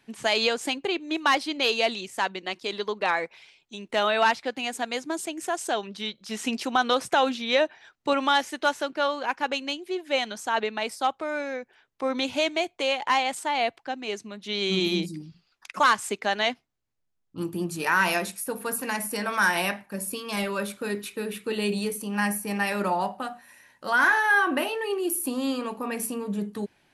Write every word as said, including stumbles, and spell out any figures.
Isso aí eu sempre me imaginei ali, sabe, naquele lugar. Então eu acho que eu tenho essa mesma sensação de, de sentir uma nostalgia por uma situação que eu acabei nem vivendo, sabe? Mas só por, por me remeter a essa época mesmo de Entendi. clássica, né? Entendi. Ah, eu acho que se eu fosse nascer numa época assim, aí eu acho que eu, acho que eu escolheria assim nascer na Europa, lá bem no inicinho, no comecinho de tudo.